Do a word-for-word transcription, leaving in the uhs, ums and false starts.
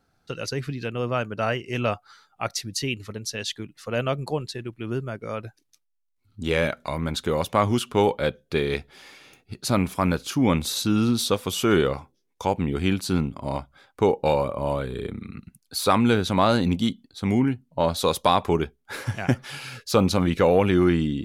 Så det er altså ikke fordi, der er noget i vejen med dig, eller aktiviteten for den sags skyld. For der er nok en grund til, at du bliver ved med at gøre det. Ja, og man skal jo også bare huske på, at øh, sådan fra naturens side, så forsøger kroppen jo hele tiden at, på at og, øh, samle så meget energi som muligt, og så spare på det. Ja. Sådan som vi kan overleve i,